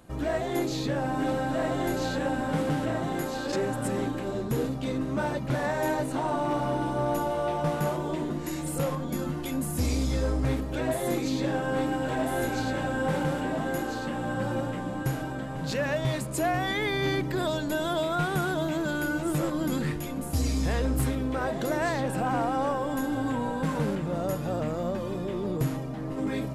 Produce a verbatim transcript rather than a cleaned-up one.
Just take a look in my glass hall, so you can see your reflection. Just take a look, so you can see and see my glass hall.